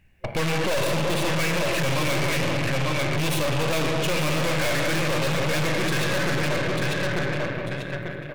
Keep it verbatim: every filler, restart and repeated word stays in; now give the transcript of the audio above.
ଆପଣଙ୍କ ଅସନ୍ତୋଷ ପାଇଁ କ୍ଷମା ମାଗିବେ କ୍ଷମା ମାଗି ମୁଁ ସର୍ବଦା ଉଚ୍ଚ ମାନର କାରିଗରୀ ପ୍ରଦାନ କରିବାକୁ ଚେଷ୍ଟା କରିବି ଚେଷ୍ଟା କରିବି ଚେଷ୍ଟା କରିବି